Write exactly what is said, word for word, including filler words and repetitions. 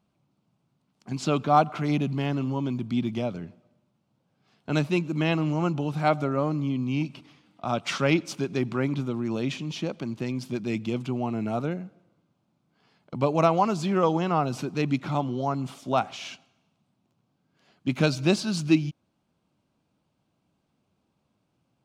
And so God created man and woman to be together. And I think the man and woman both have their own unique uh, traits that they bring to the relationship and things that they give to one another. But what I want to zero in on is that they become one flesh. Because this is the